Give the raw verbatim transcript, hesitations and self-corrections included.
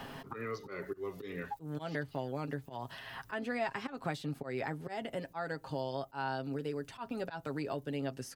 Bring us back. We love being here. Wonderful, wonderful. Andrea, I have a question for you. I read an article um, where they were talking about the reopening of the